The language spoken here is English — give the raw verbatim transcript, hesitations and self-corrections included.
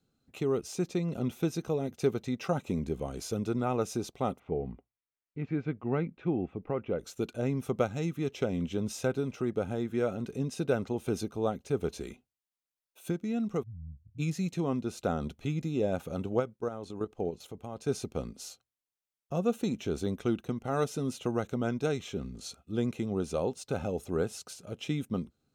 accurate sitting and physical activity tracking device and analysis platform. It is a great tool for projects that aim for behavior change in sedentary behavior and incidental physical activity. Fibion provides easy-to-understand P D F and web browser reports for participants. Other features include comparisons to recommendations, linking results to health risks, achievement